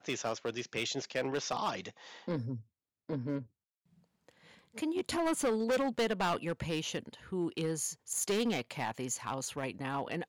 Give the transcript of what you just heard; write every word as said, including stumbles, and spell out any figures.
Kathy's house where these patients can reside. Mm-hmm. Mm-hmm. Can you tell us a little bit about your patient who is staying at Kathy's house right now? And